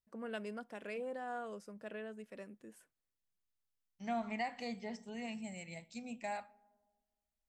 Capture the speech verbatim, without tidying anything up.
como la misma carrera o son carreras diferentes? No, mira que yo estudio ingeniería química,